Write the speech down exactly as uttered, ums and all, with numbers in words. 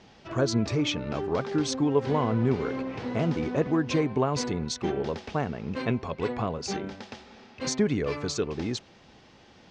Presentation of Rutgers School of Law, Newark, and the Edward J. Blaustein School of Planning and Public Policy. Studio facilities